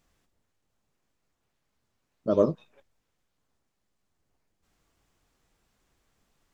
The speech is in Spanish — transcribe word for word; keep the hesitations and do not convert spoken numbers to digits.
¿De acuerdo?